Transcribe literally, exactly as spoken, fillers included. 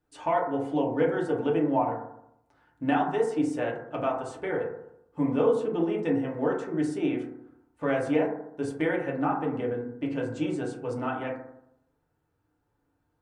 his heart will flow rivers of living water. Now this he said about the Spirit, whom those who believed in him were to receive, for as yet the Spirit had not been given, because Jesus was not yet